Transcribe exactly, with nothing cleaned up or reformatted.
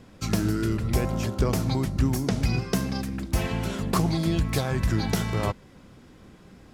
Je met je dag moet doen, kom hier kijken.